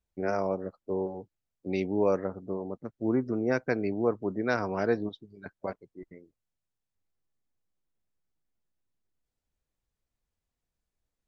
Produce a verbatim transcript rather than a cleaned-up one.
पुदीना और रख दो, नींबू और रख दो, मतलब पूरी दुनिया का नींबू और पुदीना हमारे जूस में रखवा के पी लेंगे।